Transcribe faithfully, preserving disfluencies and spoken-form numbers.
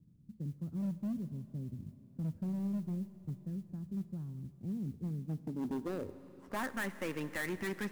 and for unbeatable flavor, from premium gifts to show-stopping flowers and irresistible desserts. Start by saving thirty-three percent